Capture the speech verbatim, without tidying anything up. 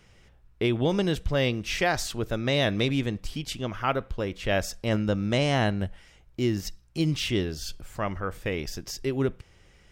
A woman is playing chess with a man, maybe even teaching him how to play chess, and the man is inches from her face. It's it would